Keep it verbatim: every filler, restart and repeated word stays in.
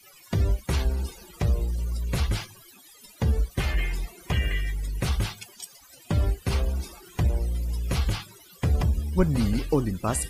วันนี้โอลิมปัส